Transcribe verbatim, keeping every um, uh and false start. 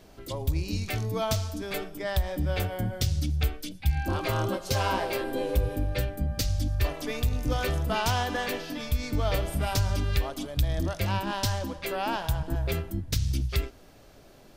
but we grew up together. My mama tried me, but things was fine and she was sad. But whenever I would cry,